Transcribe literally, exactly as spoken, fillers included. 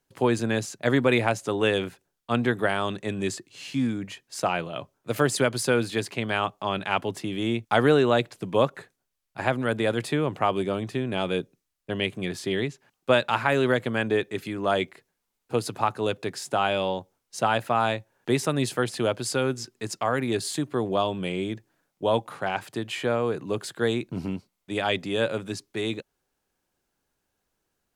poisonous. Everybody has to live underground in this huge silo. The first two episodes just came out on Apple T V. I really liked the book. I haven't read the other two. I'm probably going to now that they're making it a series. But I highly recommend it if you like post-apocalyptic style sci-fi. Based on these first two episodes, it's already a super well-made, well-crafted show. It looks great. Mm-hmm. The idea of this big